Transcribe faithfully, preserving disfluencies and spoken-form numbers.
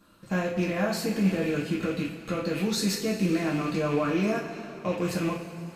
Θα επηρεάσει την περιοχή πρωτευούσης και τη Νέα Νότια Ουαλία, όπου η θερμοκρασία